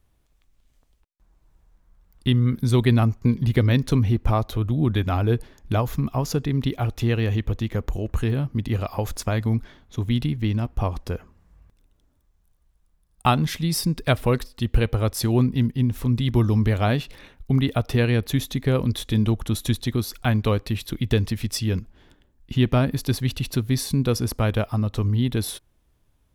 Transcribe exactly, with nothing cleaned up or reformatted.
Im sogenannten Ligamentum hepatoduodenale laufen außerdem die Arteria hepatica propria mit ihrer Aufzweigung sowie die Vena porte. Anschließend erfolgt die Präparation im Infundibulum-Bereich, um die Arteria cystica und den Ductus cysticus eindeutig zu identifizieren. Hierbei ist es wichtig zu wissen, dass es bei der Anatomie des